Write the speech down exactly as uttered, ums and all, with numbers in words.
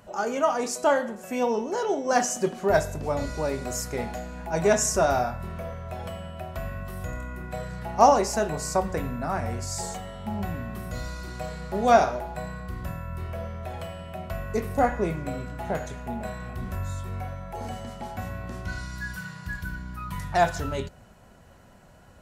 Uh, you know, I start to feel a little less depressed when playing this game. I guess, uh... all I said was something nice. Hmm. Well... It practically means practically no pennies. After making